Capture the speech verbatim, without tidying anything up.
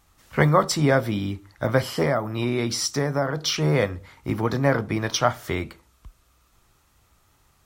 Rhyngo ti a fi, efallai awn ni i eistedd ar y trên i fod yn erbyn y traffig.